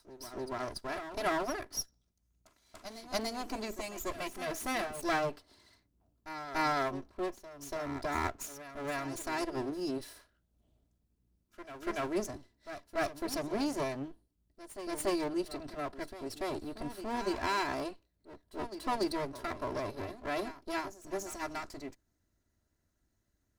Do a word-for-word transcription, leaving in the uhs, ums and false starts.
pretty well as well. It all works. And then, and then you can do things that make no sense, like um, put some dots around the side of a leaf for no reason. For no reason. But, but for some reason, let's say, let's say your leaf didn't come out perfectly straight. You can fool the eye. We're totally doing tropo way here, right? Yeah, this is how not to do